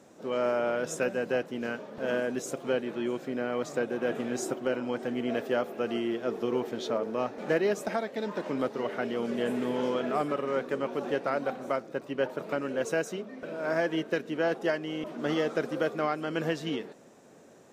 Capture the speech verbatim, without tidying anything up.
واستعداداتنا لاستقبال ضيوفنا واستعداداتنا لاستقبال المؤتمرين في أفضل الظروف إن شاء الله. لا رئاسة الحركة لم تكن مطروحة اليوم لأنه الأمر كما قلت يتعلق ببعض الترتيبات في القانون الأساسي. هذه الترتيبات يعني ما هي ترتيبات نوعا ما منهجية.